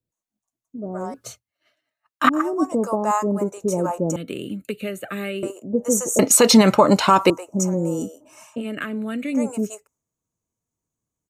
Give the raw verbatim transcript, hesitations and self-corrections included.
Right. I, I want to go back, Wendy, to identity because I this is such an important topic to me, and I'm wondering if you